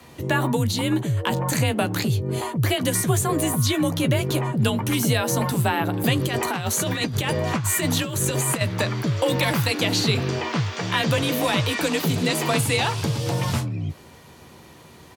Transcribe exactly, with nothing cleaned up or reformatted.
Parbeau Gym à très bas prix. Près de soixante-dix gyms au Québec, dont plusieurs sont ouverts vingt-quatre heures sur vingt-quatre, sept jours sur sept. Aucun frais caché. Abonnez-vous à econofitness point c a.